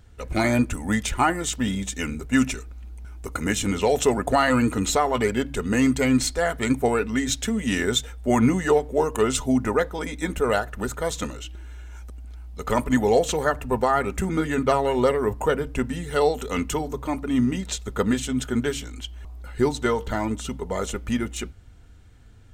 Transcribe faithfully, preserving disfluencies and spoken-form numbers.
a plan to reach higher speeds in the future. The Commission is also requiring Consolidated to maintain staffing for at least two years for New York workers who directly interact with customers. The company will also have to provide a two million dollars letter of credit to be held until the company meets the Commission's conditions. Hillsdale Town Supervisor Peter Chip